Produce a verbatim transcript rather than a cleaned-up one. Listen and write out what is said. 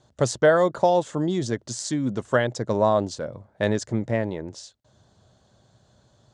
Prospero calls for music to soothe the frantic Alonso and his companions.